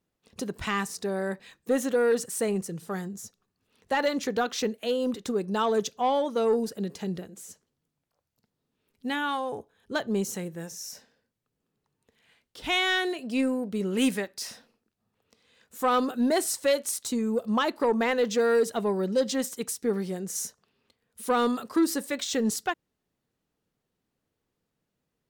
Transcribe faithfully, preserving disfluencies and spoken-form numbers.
to the pastor, visitors, saints, and friends. That introduction aimed to acknowledge all those in attendance. Now, let me say this. Can you believe it? From misfits to micromanagers of a religious experience, from crucifixion spectators